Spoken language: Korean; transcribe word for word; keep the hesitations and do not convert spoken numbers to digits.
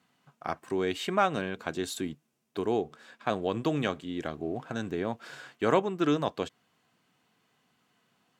앞으로의 희망을 가질 수 있도록 한 원동력이라고 하는데요. 여러분들은 어떠십니까?